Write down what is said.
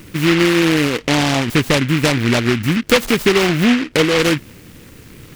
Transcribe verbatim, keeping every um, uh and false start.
Vous venez en soixante-dix ans, vous l'avez dit. Qu'est-ce que selon vous, elle aurait